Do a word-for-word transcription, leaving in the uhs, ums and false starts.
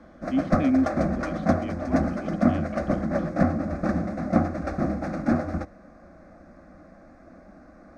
These things are ways to be accomplished and conducted.